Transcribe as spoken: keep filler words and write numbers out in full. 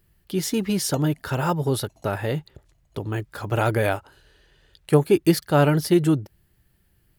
किसी भी समय खराब हो सकता है तो मैं घबरा गया क्योंकि इस कारण से जो